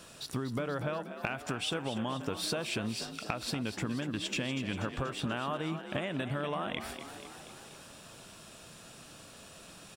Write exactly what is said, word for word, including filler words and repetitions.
Through BetterHelp, after several months of sessions, I've seen a tremendous change in her personality and in her life.